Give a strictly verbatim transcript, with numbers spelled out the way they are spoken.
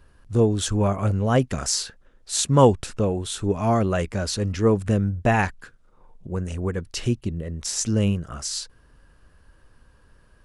those who are unlike us, smote those who are like us, and drove them back when they would have taken and slain us.